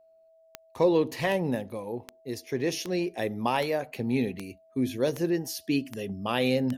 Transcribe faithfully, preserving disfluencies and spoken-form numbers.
Colotenango is traditionally a Maya community whose residents speak the Mayan